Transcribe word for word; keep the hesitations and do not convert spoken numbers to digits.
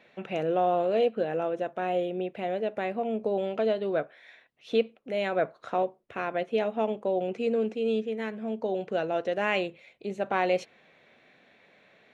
วางแผนรอเฮ้ยเผื่อเราจะไปมีแพลนว่าจะไปฮ่องกงก็จะดูแบบคลิปแนวแบบเขาพาไปเที่ยวฮ่องกงที่นู่นที่นี่ที่นั่นฮ่องกงเผื่อเราจะได้ inspiration